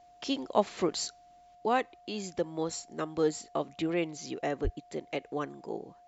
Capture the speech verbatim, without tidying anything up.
King of fruits, what is the most numbers of durians you ever eaten at one go?